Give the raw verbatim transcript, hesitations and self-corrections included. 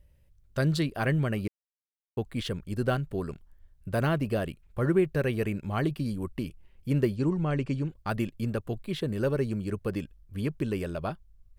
தஞ்சை அரண்மனையின் பொக்கிஷம் இதுதான் போலும் தனாதிகாரி பழுவேட்டரையரின் மாளிகையை ஒட்டி இந்த இருள் மாளிகையும் அதில் இந்தப் பொக்கிஷ நிலவறையும் இருப்பதில் வியப்பில்லையல்லவா.